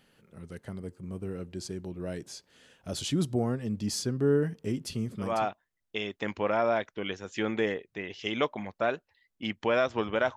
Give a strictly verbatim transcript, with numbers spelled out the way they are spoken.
or the kind of like the mother of disabled rights. Uh, so she was born in December eighteenth. Nueva eh, temporada, actualización de, de Halo como tal, y puedas volver a